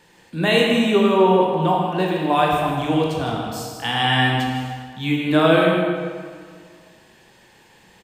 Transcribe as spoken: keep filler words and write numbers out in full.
Maybe you're not living life on your terms and you know